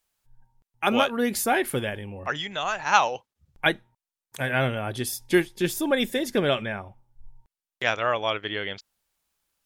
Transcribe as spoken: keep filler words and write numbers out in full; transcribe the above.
I'm what? not really excited for that anymore. Are you not? How? I, I, I don't know. I just there's there's so many things coming out now. Yeah, there are a lot of video games.